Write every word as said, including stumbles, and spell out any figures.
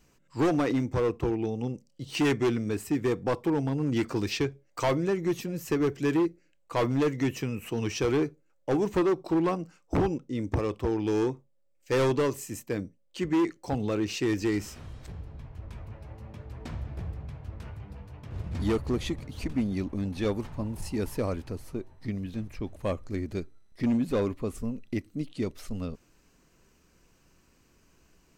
Roma İmparatorluğu'nun ikiye bölünmesi ve Batı Roma'nın yıkılışı, kavimler göçünün sebepleri, kavimler göçünün sonuçları, Avrupa'da kurulan Hun İmparatorluğu, feodal sistem gibi konuları işleyeceğiz. Yaklaşık iki bin yıl önce Avrupa'nın siyasi haritası günümüzden çok farklıydı. Günümüz Avrupa'sının etnik yapısını